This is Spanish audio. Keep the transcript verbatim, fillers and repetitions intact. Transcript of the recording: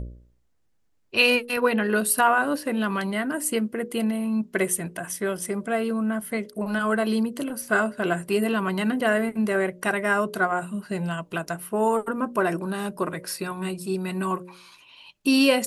Eh, bueno, los sábados en la mañana siempre tienen presentación, siempre hay una, fe- una hora límite, los sábados a las diez de la mañana ya deben de haber cargado trabajos en la plataforma por alguna corrección allí menor. Y